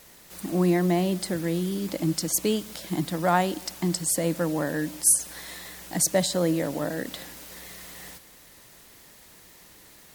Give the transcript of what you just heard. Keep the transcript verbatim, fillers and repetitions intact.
We are made to read and to speak and to write and to savor words, especially your word.